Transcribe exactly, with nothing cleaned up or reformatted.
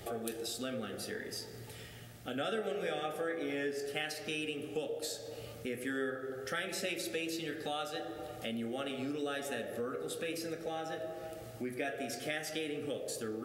with the Slimline series. Another one we offer is cascading hooks. If you're trying to save space in your closet and you want to utilize that vertical space in the closet, we've got these cascading hooks. They're